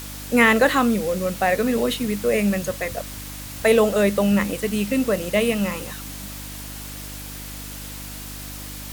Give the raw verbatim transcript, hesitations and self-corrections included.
งานก็ทำอยู่วนๆไป แล้วก็ไม่รู้ว่าชีวิตตัวเองมันจะไปแบบ ไปลงเอยตรงไหน จะดีขึ้นกว่านี้ได้ยังไงอะค่ะ